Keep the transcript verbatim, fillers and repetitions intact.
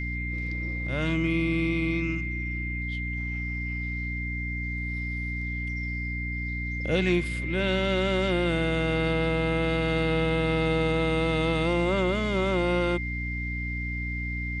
آمين. ألف لام